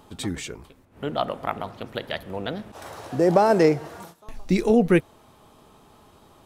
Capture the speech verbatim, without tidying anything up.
Constitution. The Bondi